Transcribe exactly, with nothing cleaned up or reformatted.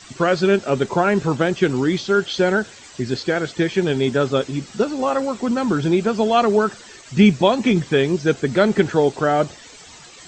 president of the Crime Prevention Research Center. He's a statistician, and he does a he does a lot of work with numbers, and he does a lot of work debunking things that the gun control crowd